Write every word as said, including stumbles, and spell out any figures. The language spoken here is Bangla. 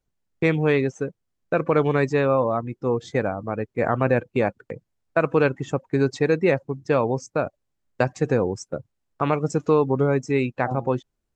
ফেম হয়ে গেছে। তারপরে মনে হয় যে ও আমি তো সেরা, আমার একে- আমার আর কি আটকে। তারপরে আর কি সবকিছু ছেড়ে দিয়ে এখন যে অবস্থা, যাচ্ছে তাই অবস্থা। আমার কাছে তো মনে হয় যে এই টাকা পয়সা